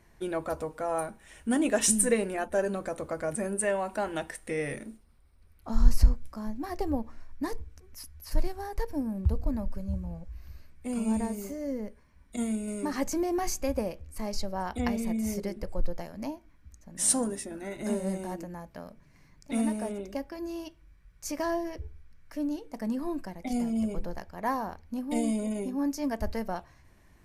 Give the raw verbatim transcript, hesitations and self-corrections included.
いいのかとか、何が失うん。礼に当たるのかとかが全然わかんなくて。ああ、そっか。まあでも、な、そそれは多分どこの国も変わらええず、まあ、ええ初めましてで最初は挨拶するってええことだよね。そそうの、ですよね。うんうん、パートえナーと。でもなんかええ逆に違う国、だから日本から来たってこええとだから、日本、日ええ本人が例えば